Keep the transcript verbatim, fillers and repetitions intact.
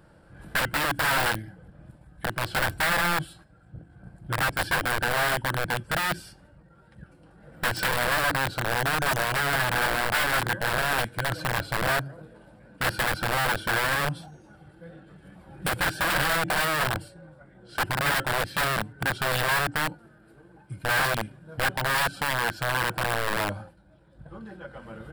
repite que pasó los toros, le mete cincuenta y nueve cuarenta y tres, el Salvador de Salvador, la Nueva Revolución de Canales que hace la ciudad, que hace la ciudad de los ciudadanos, y que hace veinte años se formó la comisión procedimiento y que hoy, ya con eso, el Salvador está de ¿dónde es la cámara?